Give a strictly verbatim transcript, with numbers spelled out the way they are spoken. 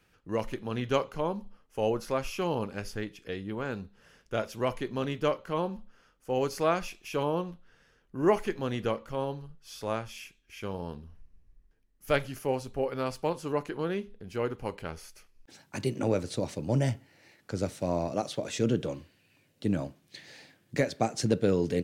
rocketmoney.com forward slash Shaun, S H A U N. That's rocketmoney.com forward slash Shaun, rocketmoney.com slash Shaun. Thank you for supporting our sponsor, Rocket Money. Enjoy the podcast. I didn't know whether to offer money because I thought that's what I should have done, you know. Gets back to the building.